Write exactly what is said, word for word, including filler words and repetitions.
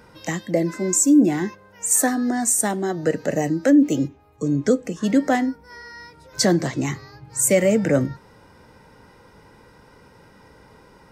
Tak dan fungsinya sama-sama berperan penting untuk kehidupan. Contohnya, cerebrum.